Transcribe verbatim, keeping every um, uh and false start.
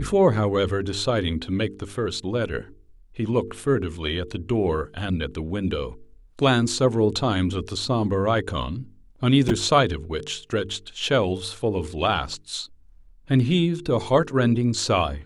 Before, however, deciding to make the first letter, he looked furtively at the door and at the window, glanced several times at the somber icon, on either side of which stretched shelves full of lasts, and heaved a heart-rending sigh.